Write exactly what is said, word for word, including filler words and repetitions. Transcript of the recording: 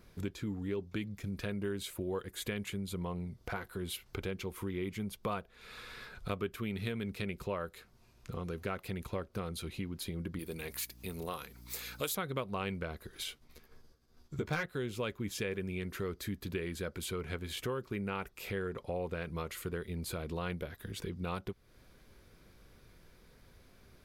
the two real big contenders for extensions among Packers' potential free agents. But uh, between him and Kenny Clark, uh, they've got Kenny Clark done, so he would seem to be the next in line. Let's talk about linebackers. The Packers, like we said in the intro to today's episode, have historically not cared all that much for their inside linebackers. They've not